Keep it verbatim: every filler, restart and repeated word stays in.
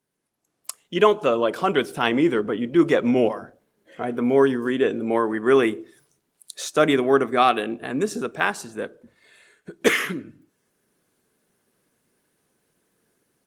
You don't the like hundredth time either, but you do get more, right? The more you read it and the more we really study the Word of God. And, and this is a passage that